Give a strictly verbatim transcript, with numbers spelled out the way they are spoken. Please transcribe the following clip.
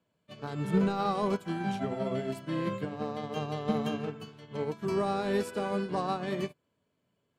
And now true joy's begun, O Christ our life.